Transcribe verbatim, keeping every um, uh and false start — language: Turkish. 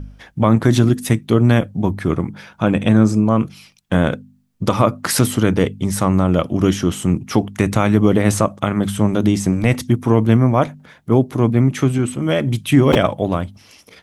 Bankacılık sektörüne bakıyorum. Hani en azından e, daha kısa sürede insanlarla uğraşıyorsun. Çok detaylı böyle hesap vermek zorunda değilsin. Net bir problemi var ve o problemi çözüyorsun ve bitiyor ya olay.